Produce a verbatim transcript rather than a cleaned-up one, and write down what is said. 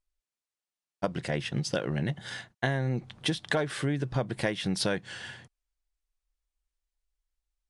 publications that are in it, and just go through the publication. So